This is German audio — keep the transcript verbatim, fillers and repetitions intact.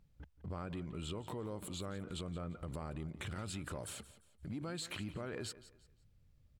Wadim Sokolow sein, sondern Wadim Krasikow. Wie bei Skripal es